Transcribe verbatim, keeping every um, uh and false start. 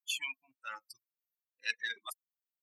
tinha um contato. É, é,